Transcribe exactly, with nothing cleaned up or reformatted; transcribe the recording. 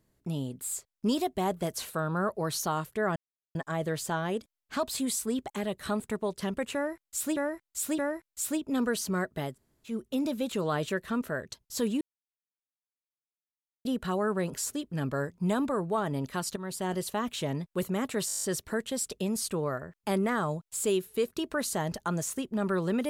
needs. Need a bed that's firmer or softer on either side? Helps you sleep at a comfortable temperature? Sleeper, Sleeper, Sleep Number Smart Beds. You individualize your comfort, so you J D Power ranks Sleep Number number one in customer satisfaction with mattresses purchased in-store. And now, save fifty percent on the Sleep Number Limited